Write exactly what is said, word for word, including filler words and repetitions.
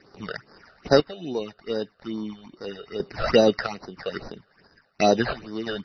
take a look at the uh, at the shell concentration. Uh, this is really